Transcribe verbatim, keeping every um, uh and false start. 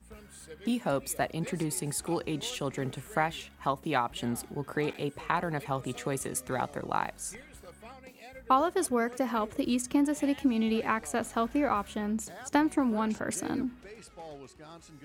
He hopes that introducing school-aged children to fresh, healthy options will create a pattern of healthy choices throughout their lives. All of his work to help the East Kansas City community access healthier options stems from one person.